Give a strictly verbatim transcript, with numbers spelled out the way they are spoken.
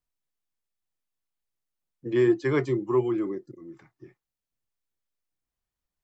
이게 제가 지금 물어보려고 했던 겁니다. 예.